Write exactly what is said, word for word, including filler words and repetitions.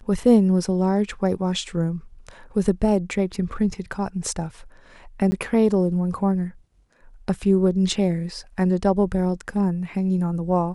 Within was a large whitewashed room, with a bed draped in printed cotton stuff, and a cradle in one corner, a few wooden chairs, and a double-barreled gun hanging on the wall.